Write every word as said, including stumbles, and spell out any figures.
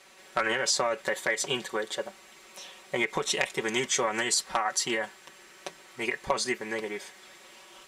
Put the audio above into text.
On the other side they face into each other. And you put your active and neutral on these parts here. You get positive and negative.